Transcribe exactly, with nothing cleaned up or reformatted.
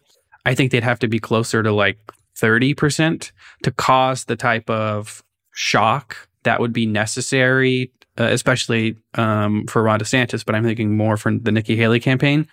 I think they'd have to be closer to like thirty percent to cause the type of shock that would be necessary, uh, especially um, for Ron DeSantis, but I'm thinking more for the Nikki Haley campaign,